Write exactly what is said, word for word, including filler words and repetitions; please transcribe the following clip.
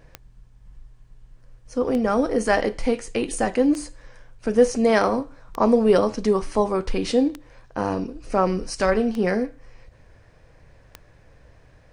So what we know is that it takes eight seconds for this nail on the wheel to do a full rotation um, from starting here